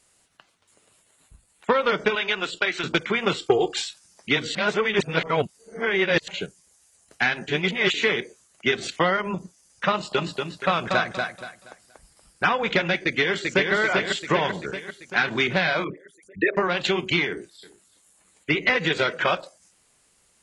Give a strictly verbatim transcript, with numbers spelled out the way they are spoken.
Further filling in the spaces between the spokes gives direction, and continuous shape gives firm, constant contact. Now we can make the gears thicker and stronger, and we have differential gears. The edges are cut